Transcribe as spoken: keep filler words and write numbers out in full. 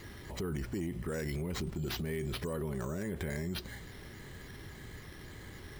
thirty feet, dragging with it the dismayed and struggling orangutans.